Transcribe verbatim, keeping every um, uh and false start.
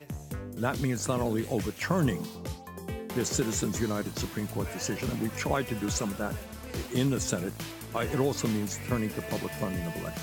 That means not only overturning the Citizens United Supreme Court decision, and we've tried to do some of that in the Senate, uh, it also means turning to public funding of elections.